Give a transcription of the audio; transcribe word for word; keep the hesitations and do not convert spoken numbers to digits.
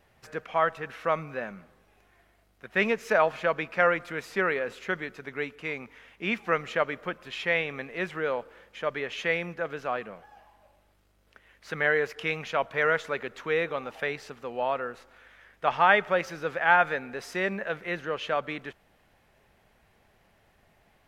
departed from them. The thing itself shall be carried to Assyria as tribute to the great king. Ephraim shall be put to shame, and Israel shall be ashamed of his idol. Samaria's king shall perish like a twig on the face of the waters. The high places of Aven, the sin of Israel, shall be destroyed.